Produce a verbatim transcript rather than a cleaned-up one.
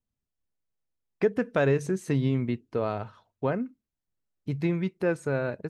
¿Qué te parece si yo invito a Juan y tú invitas a